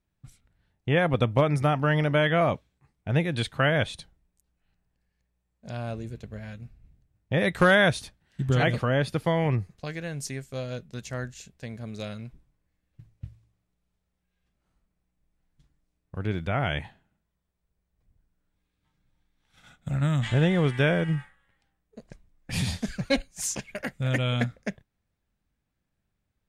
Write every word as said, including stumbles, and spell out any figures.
Yeah, but the button's not bringing it back up. I think it just crashed. Uh, leave it to Brad. Hey, it crashed. I crashed the phone. Plug it in and see if uh, the charge thing comes on. Or did it die? I don't know. I think it was dead. that uh,